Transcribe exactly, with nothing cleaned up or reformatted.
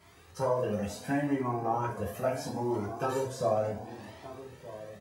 They're extremely long life, they're flexible, they're double-sided.